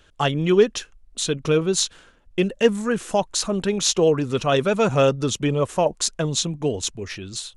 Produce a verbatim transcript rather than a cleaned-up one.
"I knew it," said Clovis. "In every fox-hunting story that I've ever heard there's been a fox and some gorse bushes."